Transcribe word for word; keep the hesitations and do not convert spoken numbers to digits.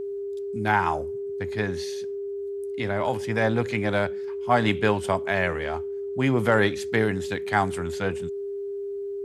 now, because, you know, obviously they're looking at a highly built up area. We were very experienced at counterinsurgency.